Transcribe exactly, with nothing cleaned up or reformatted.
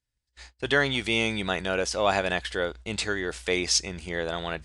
So during UVing, you might notice, oh, I have an extra interior face in here that I want to